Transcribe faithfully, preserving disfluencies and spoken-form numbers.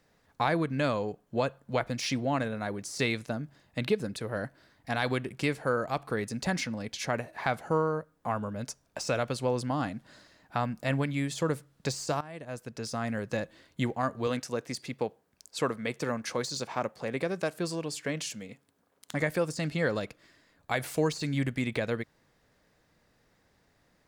I would know what weapons she wanted, and I would save them and give them to her. And I would give her upgrades intentionally to try to have her armament set up as well as mine. Um, and when you sort of decide as the designer that you aren't willing to let these people sort of make their own choices of how to play together, that feels a little strange to me. Like, I feel the same here. Like, I'm forcing you to be together.